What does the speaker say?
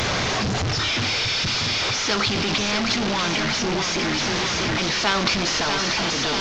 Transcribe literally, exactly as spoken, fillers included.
So he began to wander through the city and found himself at the door.